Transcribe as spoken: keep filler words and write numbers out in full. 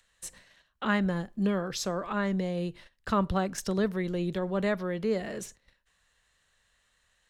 I'm a nurse or I'm a complex delivery lead or whatever it is.